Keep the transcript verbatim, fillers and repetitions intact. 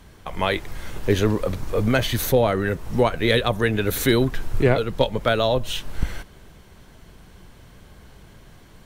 Mate, there's a, a, a massive fire in a, right at the other end of the field, yeah. At the bottom of Ballards.